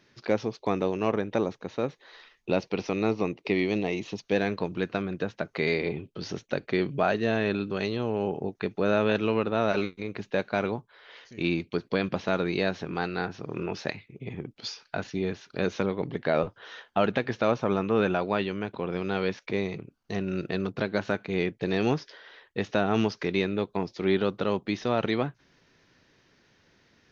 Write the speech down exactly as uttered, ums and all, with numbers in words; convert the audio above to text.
casos, cuando uno renta las casas, las personas don- que viven ahí se esperan completamente hasta que, pues hasta que vaya el dueño o, o que pueda verlo, ¿verdad? Alguien que esté a cargo Sí. y pues pueden pasar días, semanas o no sé, eh, pues así es, es algo complicado. Ahorita que estabas hablando del agua, yo me acordé una vez que en, en otra casa que tenemos estábamos queriendo construir otro piso arriba